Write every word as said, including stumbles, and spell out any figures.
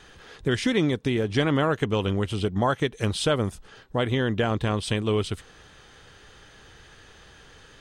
They're shooting at the uh, Gen America building, which is at Market and seventh, right here in downtown Saint Louis. If